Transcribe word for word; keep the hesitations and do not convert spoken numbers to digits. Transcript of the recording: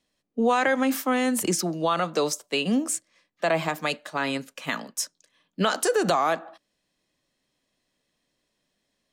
Water, my friends, is one of those things that I have my clients count. Not to the dot,